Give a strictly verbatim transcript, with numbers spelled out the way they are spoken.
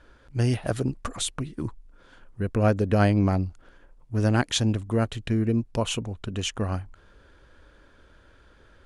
"May heaven prosper you," replied the dying man, with an accent of gratitude impossible to describe.